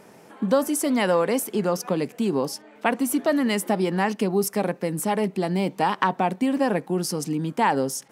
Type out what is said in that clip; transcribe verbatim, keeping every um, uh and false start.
Dos diseñadores y dos colectivos participan en esta bienal que busca repensar el planeta a partir de recursos limitados